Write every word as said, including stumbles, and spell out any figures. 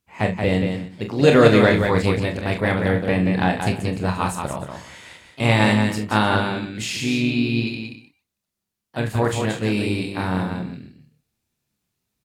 had been, like literally right before he was taken, my grandmother had been uh, taken into the hospital. And um, she, unfortunately, um,